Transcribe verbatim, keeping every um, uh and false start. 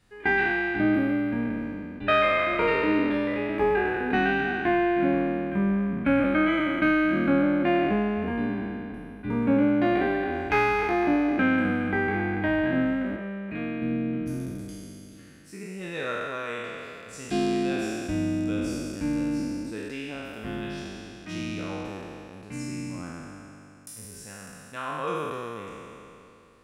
Now I'm overdoing it.